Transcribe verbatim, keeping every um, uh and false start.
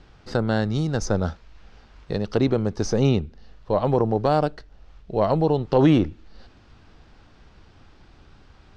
ثمانين سنة، يعني قريبا من تسعين، فهو عمر مبارك وعمر طويل.